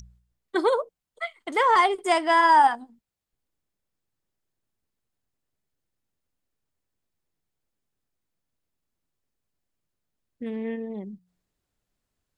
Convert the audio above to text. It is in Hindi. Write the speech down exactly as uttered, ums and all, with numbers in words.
मतलब हर जगह। हम्म।